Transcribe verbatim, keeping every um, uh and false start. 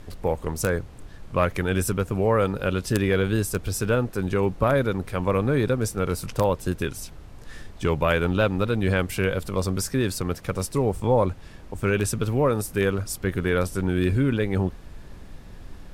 bakom sig. Varken Elizabeth Warren eller tidigare vicepresidenten Joe Biden kan vara nöjda med sina resultat hittills. Joe Biden lämnade New Hampshire efter vad som beskrivs som ett katastrofval, och för Elizabeth Warrens del spekuleras det nu i hur länge hon